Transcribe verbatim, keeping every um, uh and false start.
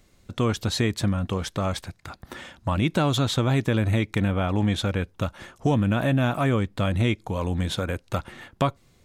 toista seitsemäntoista astetta. Maan itäosassa vähitellen heikkenevää lumisadetta, huomenna enää ajoittain heikkoa lumisadetta. Pak-